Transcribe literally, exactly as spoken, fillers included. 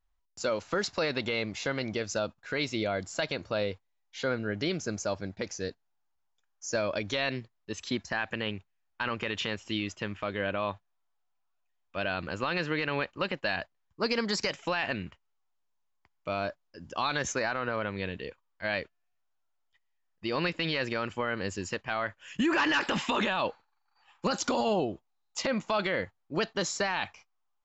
So first play of the game, Sherman gives up crazy yards. Second play, Sherman redeems himself and picks it. So again, this keeps happening. I don't get a chance to use Tim Fugger at all. But um, as long as we're going to win... Look at that. Look at him just get flattened. But honestly, I don't know what I'm going to do. All right. The only thing he has going for him is his hit power. You got knocked the fuck out! Let's go! Tim Fugger with the sack.